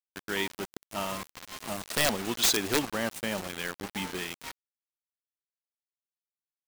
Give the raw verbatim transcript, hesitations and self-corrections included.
great, but uh, uh, family, we'll just say the Hildebrand family there, we'll be vague.